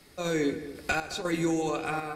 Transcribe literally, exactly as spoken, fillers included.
So, uh, sorry, your... Uh